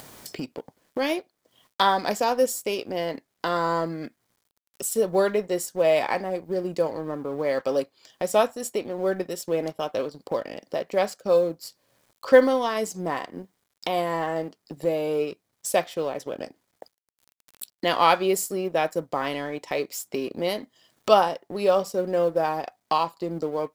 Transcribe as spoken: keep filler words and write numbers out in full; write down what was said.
people, right? Um, I saw this statement um, so worded this way, and I really don't remember where, but like I saw this statement worded this way, and I thought that was important, that dress codes criminalize men and they sexualize women. Now, obviously, that's a binary type statement, but we also know that often the world